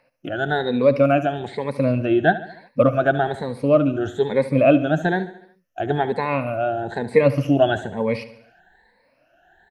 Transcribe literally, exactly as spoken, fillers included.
يعني انا دلوقتي لو انا عايز اعمل مشروع مثلا زي ده، بروح مجمع مثلا صور لرسوم رسم القلب مثلا، اجمع بتاع آه، خمسين الف صوره مثلا او عشرين.